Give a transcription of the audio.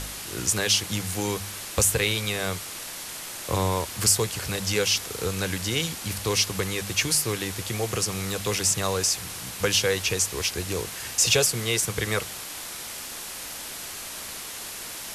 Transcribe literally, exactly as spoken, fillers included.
знаешь, и в построение э, высоких надежд на людей, и в то, чтобы они это чувствовали, и таким образом у меня тоже снялась большая часть того, что я делаю. Сейчас у меня есть, например,